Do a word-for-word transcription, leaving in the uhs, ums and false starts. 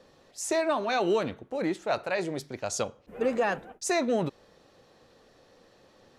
Você não é o único, por isso foi atrás de uma explicação. Obrigado. Segundo,